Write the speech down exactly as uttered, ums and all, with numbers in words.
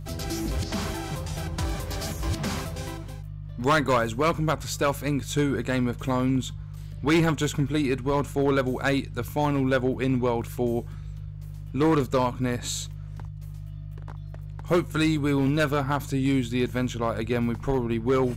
Right guys, welcome back to Stealth Incorporated two, a game of clones. We have just completed World four level eight, the final level in World four, Lord of Darkness. Hopefully we will never have to use the Adventure Light again. We probably will,